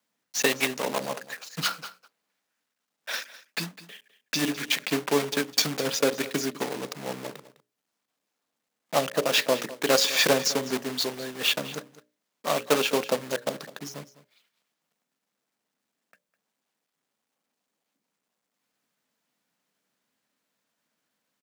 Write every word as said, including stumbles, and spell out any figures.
Sevgili de olamadık. bir, bir buçuk yıl boyunca tüm derslerde kızı kovaladım, olmadı. Arkadaş kaldık. Biraz friendzone dediğimiz olay yaşandı. Arkadaş ortamında kaldık kızla.